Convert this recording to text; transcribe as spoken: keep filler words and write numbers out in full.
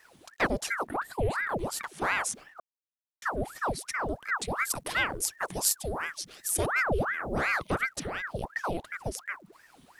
accounts of his stories, said every time he appeared with his own.